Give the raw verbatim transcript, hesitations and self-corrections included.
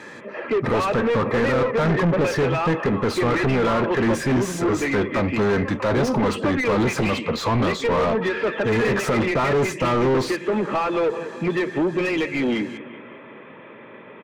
Respecto a que era tan complaciente que empezó a generar crisis este, tanto identitarias como espirituales en las personas, o a eh, exaltar estados